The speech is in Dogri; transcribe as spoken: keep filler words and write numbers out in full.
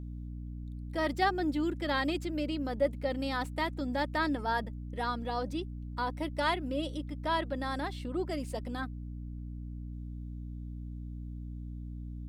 कर्जा मंजूर कराने च मेरी मदद करने आस्तै तुं'दा धन्नवाद, रामाराओ जी। आखरकार में इक घर बनाना शुरू करी सकनां।